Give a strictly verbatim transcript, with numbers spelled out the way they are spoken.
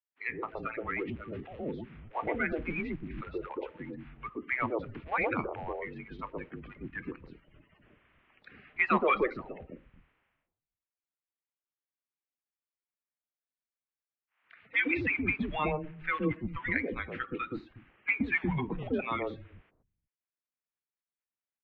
Up on the range of the balls, I can imagine it easy when you first start to read, but being able to play that bar music is something completely different. Here's our first example. Here we see beat one filled with three eighth note triplets, beat two with a quarter note,